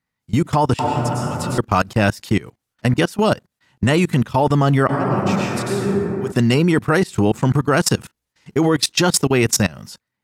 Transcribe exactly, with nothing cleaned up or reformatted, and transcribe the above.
You call the shots on your podcast queue. And guess what? Now you can call them on your auto shots too with the Name Your Price tool from Progressive. It works just the way it sounds.